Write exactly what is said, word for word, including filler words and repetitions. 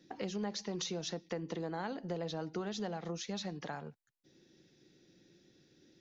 és una extensió septentrional de les altures de la Rússia central.